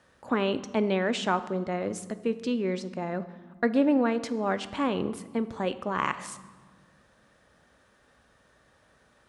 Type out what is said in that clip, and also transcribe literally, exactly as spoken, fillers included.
Quaint and narrow shop windows of fifty years ago are giving way to large panes and plate glass.